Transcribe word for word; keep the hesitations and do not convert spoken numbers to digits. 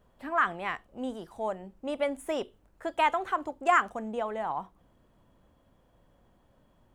ข้างหลังเนี่ยมีกี่คนมีเป็นสิบคือแกต้องทำทุกอย่างคนเดียวเลยเหรอ